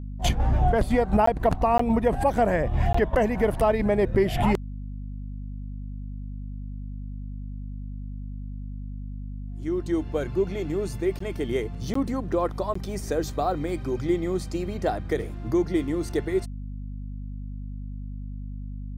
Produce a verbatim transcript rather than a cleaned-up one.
हैसियत नायब कप्तान मुझे फ़ख्र है कि पहली गिरफ्तारी मैंने पेश की। यूट्यूब पर गूगली न्यूज देखने के लिए यूट्यूब डॉट कॉम की सर्च बार में गूगली न्यूज टीवी टाइप करें। गूगली न्यूज के पेज